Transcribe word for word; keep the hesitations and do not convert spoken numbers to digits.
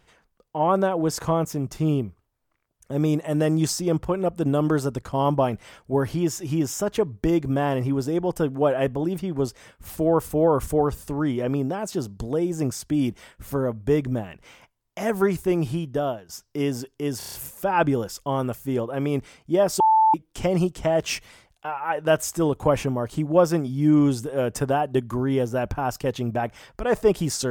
on that Wisconsin team. I mean, and then you see him putting up the numbers at the combine where he's he is such a big man, and he was able to, what, I believe he was four four or four three. I mean, that's just blazing speed for a big man. Everything he does is is fabulous on the field. I mean, yes, can he catch? Uh, that's still a question mark. He wasn't used uh, to that degree as that pass catching back, but I think he's certainly